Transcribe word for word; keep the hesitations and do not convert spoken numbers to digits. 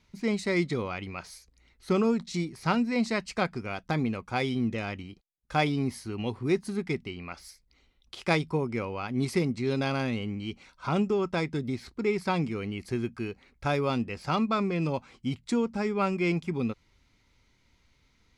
さんぜんしゃ以上あります。そのうちさんぜんしゃ近くが民の会員であり、会員数も増え続けています。機械工業はにせんじゅうななねんに半導体とディスプレイ産業に続く台湾でさんばんめのいっちょう台湾元規模の